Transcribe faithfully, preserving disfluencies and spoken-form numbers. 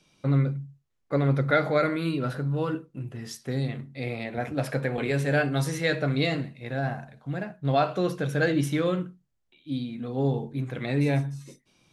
Cuando me, cuando me tocaba jugar a mí básquetbol, de este, eh, la- las categorías eran, no sé si era también, era, ¿cómo era? Novatos, tercera división y luego intermedia.